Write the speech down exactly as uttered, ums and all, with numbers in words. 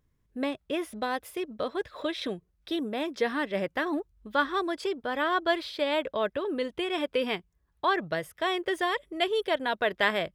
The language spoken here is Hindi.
मैं इस बात से बहुत खुश हूँ कि मैं जहाँ रहता हूँ वहाँ मुझे बराबर शेयर्ड ऑटो मिलते रहते हैं और बस का इंतज़ार नहीं करना पड़ता है।